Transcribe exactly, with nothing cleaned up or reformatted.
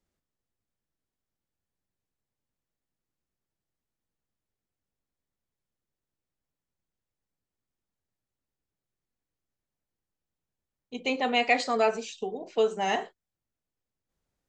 E tem também a questão das estufas, né?